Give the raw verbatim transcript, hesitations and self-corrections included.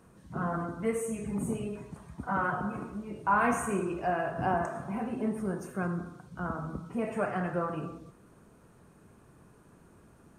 Um, this you can see, uh, you, you, I see a, a heavy influence from um, Pietro Annigoni.